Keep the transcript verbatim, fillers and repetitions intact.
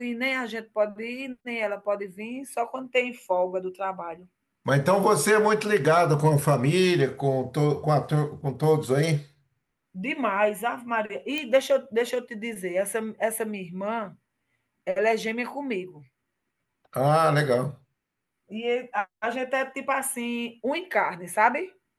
e nem a gente pode ir, nem ela pode vir, só quando tem folga do trabalho. Mas então você é muito ligado com a família, com, to, com, a, com todos aí? Demais, Ave Maria. E deixa eu, deixa eu te dizer, essa, essa minha irmã, ela é gêmea comigo. Ah, legal. E a, a gente é tipo assim, um em carne, sabe?